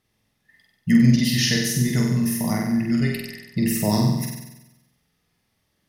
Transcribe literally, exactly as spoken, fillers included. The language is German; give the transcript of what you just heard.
Jugendliche schätzen wiederum vor allem Lyrik in Form